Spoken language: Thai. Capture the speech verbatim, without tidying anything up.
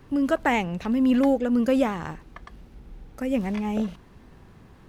มึงก็แต่งทำให้มีลูกแล้วมึงก็หย่าก็อย่างนั้นไง